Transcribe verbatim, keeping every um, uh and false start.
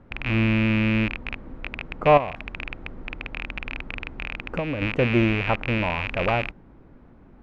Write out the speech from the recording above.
อืมก็ก็เหมือนจะดีครับคุณหมอแต่ว่า